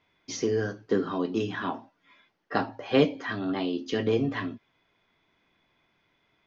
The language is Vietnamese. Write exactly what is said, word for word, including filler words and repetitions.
xưa từ hồi đi học, cặp hết thằng này cho đến thằng